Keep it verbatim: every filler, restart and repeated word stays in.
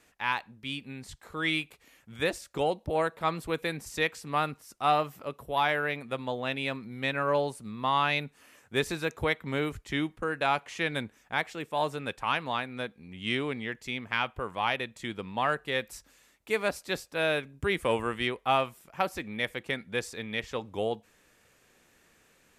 at Beaton's Creek. This gold pour comes within six months of acquiring the Millennium Minerals mine. This is a quick move to production and actually falls in the timeline that you and your team have provided to the markets. Give us just a brief overview of how significant this initial gold